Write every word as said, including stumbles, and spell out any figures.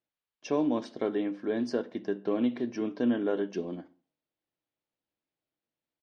Ciò mostra le influenze architettoniche giunte nella regione.